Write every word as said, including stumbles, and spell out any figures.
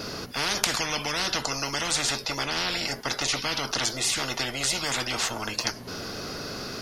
Ha anche collaborato con numerosi settimanali e partecipato a trasmissioni televisive e radiofoniche.